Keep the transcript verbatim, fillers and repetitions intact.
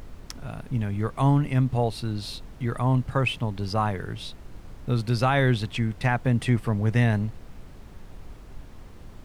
uh, you know, your own impulses, your own personal desires, those desires that you tap into from within,